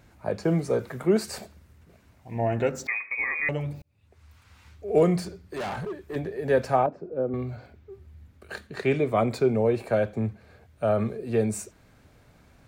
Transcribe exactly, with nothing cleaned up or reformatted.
Hi Tim, seid gegrüßt. Moin Götz. Hallo. Und ja, in, in der Tat ähm, relevante Neuigkeiten. Ähm, Jens,